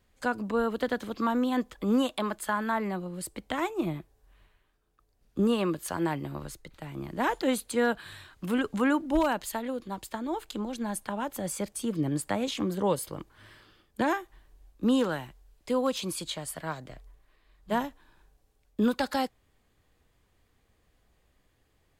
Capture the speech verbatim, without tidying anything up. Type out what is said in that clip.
как бы вот этот вот момент неэмоционального воспитания, неэмоционального воспитания, да, то есть в, в любой абсолютно обстановке можно оставаться ассертивным, настоящим взрослым, да, милая, ты очень сейчас рада, да, ну такая